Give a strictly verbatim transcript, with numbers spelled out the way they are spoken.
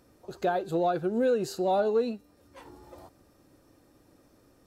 Those gates will open really slowly.